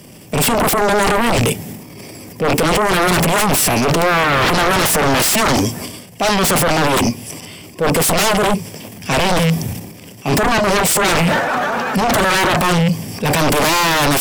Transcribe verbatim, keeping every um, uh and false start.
Pero siempre fue una rebelde, porque no tuvo una buena crianza, no tuvo una buena formación. Pablo no se formó bien, porque su madre, Arena, aunque era una mujer suave, nunca le daba a Pablo la cantidad